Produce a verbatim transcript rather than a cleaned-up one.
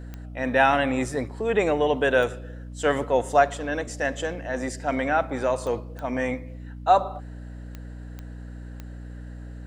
and down, and he's including a little bit of cervical flexion and extension. As he's coming up, he's also coming up